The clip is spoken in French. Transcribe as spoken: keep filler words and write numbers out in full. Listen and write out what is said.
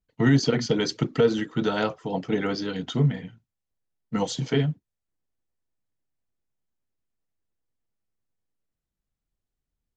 Oui, c'est vrai que ça laisse peu de place du coup derrière pour un peu les loisirs et tout, mais, mais on s'y fait, hein.